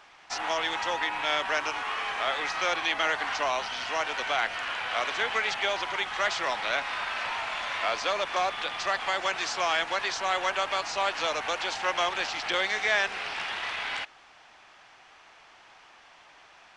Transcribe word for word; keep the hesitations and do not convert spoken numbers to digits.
While you were talking, uh, Brendan, uh, it was third in the American trials, which is right at the back. Uh, the two British girls are putting pressure on there. Uh, Zola Budd tracked by Wendy Sly, and Wendy Sly went up outside Zola Budd just for a moment, as she's doing again.